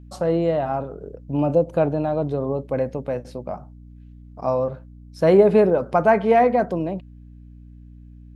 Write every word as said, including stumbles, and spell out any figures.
सही है यार, मदद कर देना अगर जरूरत पड़े तो पैसों का। और सही है फिर, पता किया है क्या तुमने?